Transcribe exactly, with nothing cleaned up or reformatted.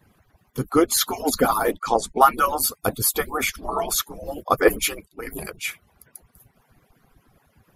The Good Schools Guide calls Blundell's a distinguished rural school of ancient lineage.